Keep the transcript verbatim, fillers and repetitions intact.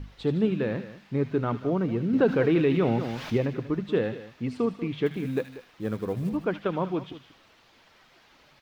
சென்னையில நேத்து நான் போன எந்த கடையிலையும் எனக்கு பிடிச்ச இசோ டி ஷர்ட் இல்ல. எனக்கு ரொம்ப கஷ்டமா போச்சு.